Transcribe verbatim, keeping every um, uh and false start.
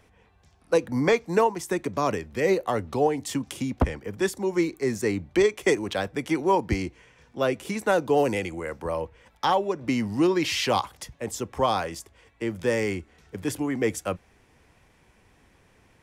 Like, make no mistake about it, they are going to keep him. If this movie is a big hit, which I think it will be, like, he's not going anywhere, bro. I would be really shocked and surprised if they, if this movie makes a